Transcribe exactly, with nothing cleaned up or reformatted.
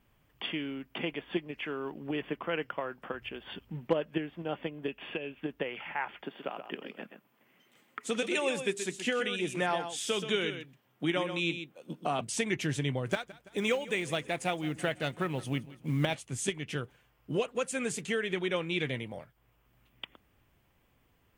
to take a signature with a credit card purchase, but there's nothing that says that they have to stop doing it. So the deal is that security is now so good, we don't need uh, signatures anymore. That in the old days, like that's how we would track down criminals. We'd match the signature. What what's in the security that we don't need it anymore?